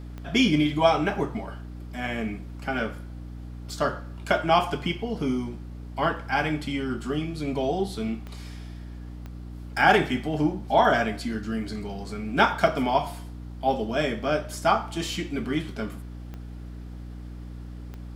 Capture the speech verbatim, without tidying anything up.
B, you need to go out and network more and kind of start cutting off the people who aren't adding to your dreams and goals, and adding people who are adding to your dreams and goals, and not cut them off all the way, but stop just shooting the breeze with them